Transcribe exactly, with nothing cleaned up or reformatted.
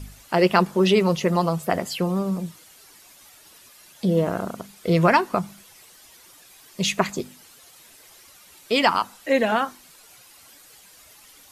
avec un projet éventuellement d'installation. Et, euh, et voilà, quoi. Et je suis partie. Et là... Et là...